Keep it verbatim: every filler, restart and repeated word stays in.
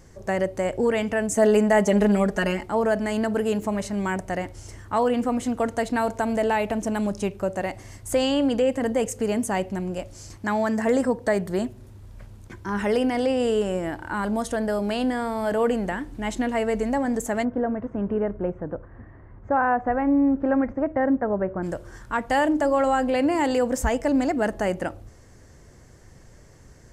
ಹೋಗ್ತಾ ಇರುತ್ತೆ. ಊರು ಎಂಟ್ರೆನ್ಸಲ್ಲಿಂದ ಜನರು ನೋಡ್ತಾರೆ, ಅವರು ಅದನ್ನ ಇನ್ನೊಬ್ರಿಗೆ ಇನ್ಫಾರ್ಮೇಷನ್ ಮಾಡ್ತಾರೆ. ಅವ್ರು ಇನ್ಫಾರ್ಮೇಷನ್ ಕೊಟ್ಟ ತಕ್ಷಣ ಅವ್ರು ತಮ್ಮದೆಲ್ಲ ಐಟಮ್ಸನ್ನು ಮುಚ್ಚಿಟ್ಕೋತಾರೆ. ಸೇಮ್ ಇದೇ ಥರದ್ದು ಎಕ್ಸ್ಪೀರಿಯೆನ್ಸ್ ಆಯ್ತು ನಮಗೆ. ನಾವು ಒಂದು ಹಳ್ಳಿಗೆ ಹೋಗ್ತಾ ಇದ್ವಿ. ಆ ಹಳ್ಳಿನಲ್ಲಿ ಆಲ್ಮೋಸ್ಟ್ ಒಂದು ಮೇನ್ ರೋಡಿಂದ ನ್ಯಾಷನಲ್ ಹೈವೇದಿಂದ ಒಂದು ಸೆವೆನ್ ಕಿಲೋಮೀಟರ್ಸ್ ಇಂಟೀರಿಯರ್ ಪ್ಲೇಸ್ ಅದು. ಸೊ ಆ ಸೆವೆನ್ ಕಿಲೋಮೀಟರ್ಸ್ಗೆ ಟರ್ನ್ ತೊಗೋಬೇಕು. ಒಂದು ಆ ಟರ್ನ್ ತೊಗೊಳ್ಳುವಾಗಲೇ ಅಲ್ಲಿ ಒಬ್ಬರು ಸೈಕಲ್ ಮೇಲೆ ಬರ್ತಾಯಿದ್ರು.